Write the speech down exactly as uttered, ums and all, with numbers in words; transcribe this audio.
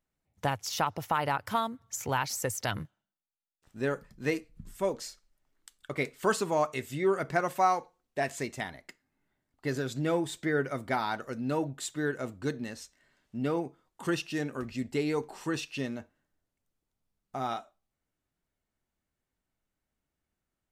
That's shopify.com slash system. They're, they, folks, okay, first of all, if you're a pedophile, that's satanic. Because there's no spirit of God or no spirit of goodness, no Christian or Judeo-Christian uh,